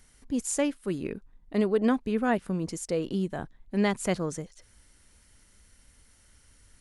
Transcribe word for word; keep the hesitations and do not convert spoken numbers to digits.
be safe for you, and it would not be right for me to stay either, and that settles it.